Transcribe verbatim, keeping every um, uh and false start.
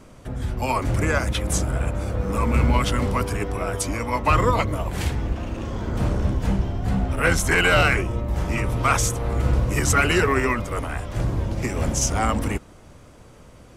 Он прячется, но мы можем потрепать его баронов. Разделяй и властвуй. Изолируй Ультрона, и он сам при...